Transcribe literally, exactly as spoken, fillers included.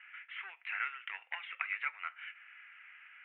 수업 자료들도 어, 수, 아 여자구나.